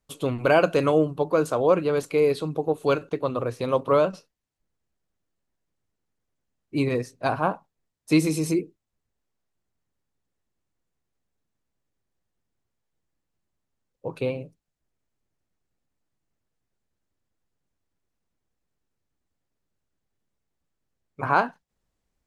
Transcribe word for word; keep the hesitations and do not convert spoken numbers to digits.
acostumbrarte, ¿no? Un poco al sabor, ya ves que es un poco fuerte cuando recién lo pruebas y des, ajá, sí, sí, sí, sí, ok, ajá,